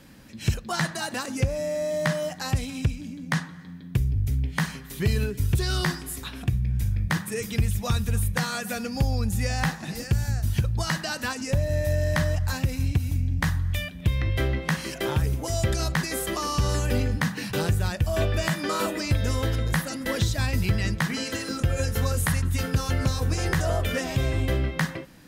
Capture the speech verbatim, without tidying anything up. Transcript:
But that yeah, I feel tunes. We're taking this one to the stars and the moons, yeah. Yeah. But that yeah, I I woke up this morning. As I opened my window, the sun was shining and three little birds were sitting on my window pane.